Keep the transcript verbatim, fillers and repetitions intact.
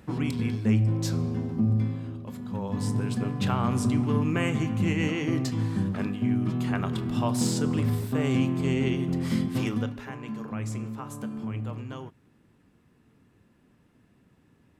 really late. Of course, there's no chance you will make it, and you cannot possibly fake it. Feel the panic rising fast, the point of no